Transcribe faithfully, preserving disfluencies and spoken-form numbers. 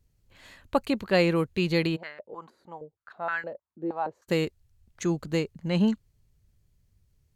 ਪੱਕੀ ਪਕਾਈ ਰੋਟੀ ਜਿਹੜੀ ਹੈ ਉਸ ਨੂੰ ਖਾਣ ਦੇ ਵਾਸਤੇ ਚੂਕਦੇ ਨਹੀਂ।